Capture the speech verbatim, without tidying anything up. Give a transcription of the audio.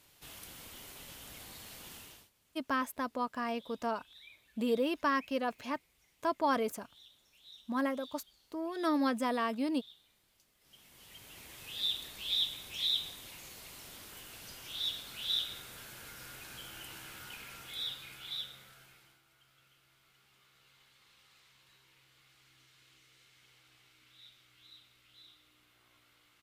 के पास्ता पकाएको त धेरै पाकेर फ्यात्त परेछ। मलाई त कस्तो नमज्जा लाग्यो नि।